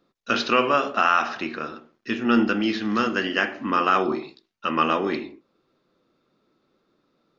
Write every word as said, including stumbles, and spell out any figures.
Es troba a Àfrica: és un endemisme del llac Malawi, a Malawi.